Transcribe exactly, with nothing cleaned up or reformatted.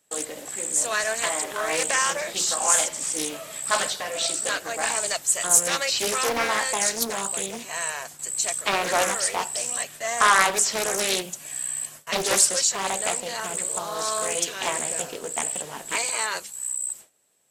really good improvement. So I don't have to worry about her? Keep her on it to see how much better she's going to progress. Not going to have an upset um, stomach she's doing a lot better than walking. Have to check her and going up steps. Like that. I would totally endorse this product. I think Chondroqual is great, and I think it would benefit a lot of people. I have